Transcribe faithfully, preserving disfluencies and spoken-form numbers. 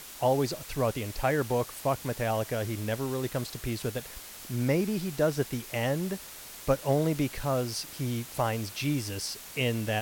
always throughout the entire book, fuck Metallica. He never really comes to peace with it. Maybe he does at the end, but only because he finds Jesus in that